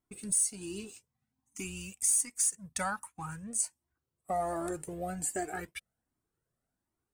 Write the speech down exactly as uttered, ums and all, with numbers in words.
you can see the six dark ones are the ones that I